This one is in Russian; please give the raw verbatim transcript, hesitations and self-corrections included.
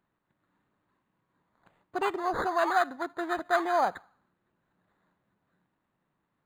Прыгнул самолет, будто вертолет.